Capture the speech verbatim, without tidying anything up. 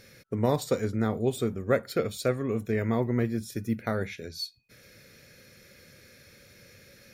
The Master is now also the rector of several of the amalgamated city parishes.